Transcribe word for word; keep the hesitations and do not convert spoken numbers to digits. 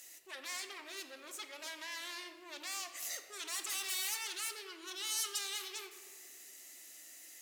หัวหน้าหนูไม่เห็นจะรู้สึกอะไรเลยหัวหน้าหัวหน้าใจร้ายหัวหน้าหนูหัวหน้าเลย